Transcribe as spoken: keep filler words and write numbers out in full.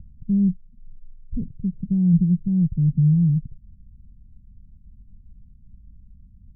George pitched his cigar into the fireplace and laughed.